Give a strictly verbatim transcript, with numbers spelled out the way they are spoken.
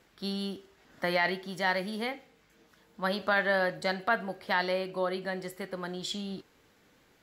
की तैयारी की जा रही है। वहीं पर जनपद मुख्यालय गौरीगंज स्थित मनीषी